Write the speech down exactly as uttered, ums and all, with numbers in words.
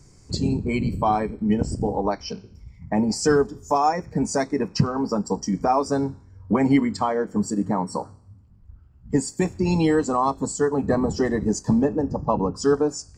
nineteen eighty-five municipal election, and he served five consecutive terms until two thousand, when he retired from City Council. His fifteen years in office certainly demonstrated his commitment to public service